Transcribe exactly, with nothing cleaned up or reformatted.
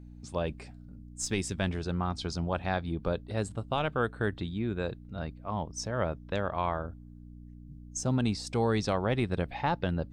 like Space Avengers and monsters and what have you, but has the thought ever occurred to you that, like, oh, Sarah, there are so many stories already that have happened that